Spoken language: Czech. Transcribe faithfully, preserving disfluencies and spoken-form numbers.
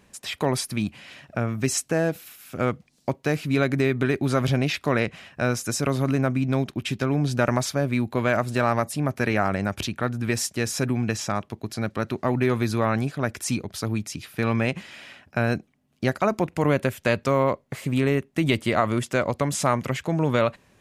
školství. Vy jste v, od té chvíle, kdy byly uzavřeny školy, jste se rozhodli nabídnout učitelům zdarma své výukové a vzdělávací materiály, například dvě stě sedmdesát, pokud se nepletu, audiovizuálních lekcí obsahujících filmy. Jak ale podporujete v této chvíli ty děti, a vy už jste o tom sám trošku mluvil,